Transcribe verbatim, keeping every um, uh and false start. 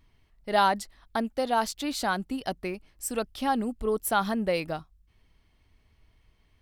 ਰਾਜ ਅੰਤਰਰਾਸ਼ਟਰੀ ਸ਼ਾਂਤੀ ਅਤੇ ਸੁਰੱਖਿਆ ਨੂੰ ਪ੍ਰੋਤਸਾਹਨ ਦਏਗਾ।